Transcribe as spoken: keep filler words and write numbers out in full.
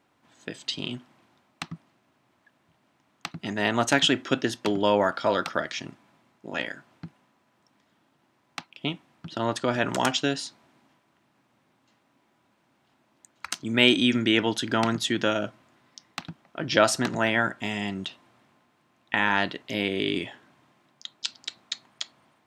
fifteen. And then let's actually put this below our color correction layer. Okay, so let's go ahead and watch this. You may even be able to go into the adjustment layer and add a